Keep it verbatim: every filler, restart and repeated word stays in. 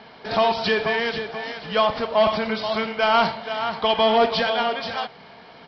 Tas gedir, yatıb atın üstündə, qabağa gələni